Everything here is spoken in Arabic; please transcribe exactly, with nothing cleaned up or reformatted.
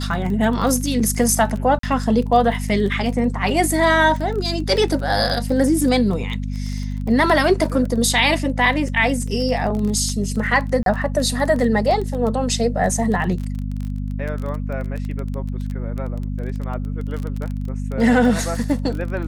يعني فاهم قصدي السكيلز بتاعتك واضحه، خليك واضح في الحاجات اللي انت عايزها، فاهم يعني الدنيا تبقى في اللذيذ منه يعني. انما لو انت كنت مش عارف انت عايز عايز ايه او مش مش محدد او حتى مش محدد المجال، فالموضوع مش هيبقى سهل عليك. ايوه لو انت ماشي بتضبش كده، لا لا ما تقلقش انا عديت الليفل ده، بس انا بقى الليفل